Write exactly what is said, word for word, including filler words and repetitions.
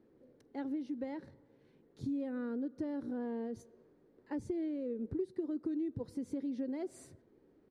Hervé Joubert, qui est un auteur assez plus que reconnu pour ses séries jeunesse.